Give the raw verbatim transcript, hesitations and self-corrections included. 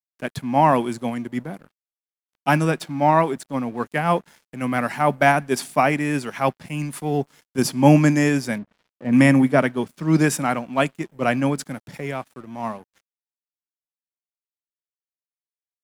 that tomorrow is going to be better. I know that tomorrow it's going to work out, and no matter how bad this fight is or how painful this moment is, and, and man, we got to go through this, and I don't like it, but I know it's going to pay off for tomorrow.